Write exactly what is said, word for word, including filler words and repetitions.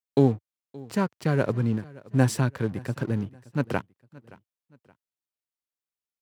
ꯑꯣ, ꯆꯥꯛ ꯆꯥꯔꯛꯑꯕꯅꯤꯅ ꯅꯁꯥ ꯈꯔꯗꯤ ꯀꯟꯈꯠꯂꯅꯤ, ꯅꯠꯇ꯭ꯔꯥ?